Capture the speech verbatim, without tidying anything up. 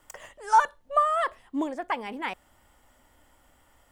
เลิศมากมึงจะแต่งงานที่ไหน